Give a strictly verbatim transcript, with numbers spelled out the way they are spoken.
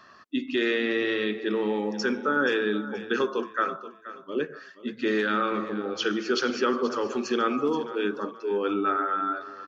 y que, que lo ostenta el complejo Torcal, ¿vale? Y que ha, como servicio esencial pues, ha estado funcionando eh, tanto en la